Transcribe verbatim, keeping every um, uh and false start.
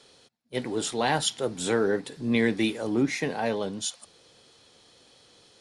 It was last observed near the Aleutian Islands.